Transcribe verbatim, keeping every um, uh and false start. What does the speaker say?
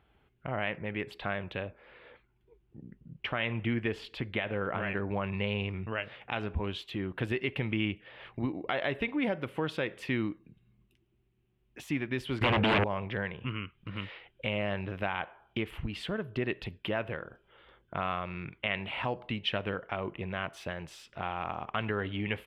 all right, maybe it's time to try and do this together right. under one name, right. as opposed to, because it, it can be, we, I, I think we had the foresight to see that this was going to be a long journey, mm-hmm, mm-hmm. and that if we sort of did it together um, and helped each other out in that sense uh, under a unified